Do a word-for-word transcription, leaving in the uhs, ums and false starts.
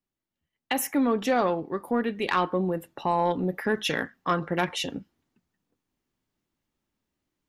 Eskimo Joe recorded the album with Paul McKercher on production.